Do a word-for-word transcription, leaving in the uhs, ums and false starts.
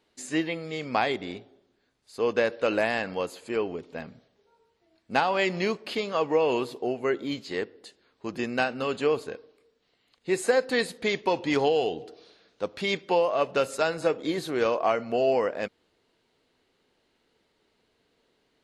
exceedingly mighty, so that the land was filled with them. Now a new king arose over Egypt, who did not know Joseph. He said to his people, "Behold, the people of the sons of Israel are more and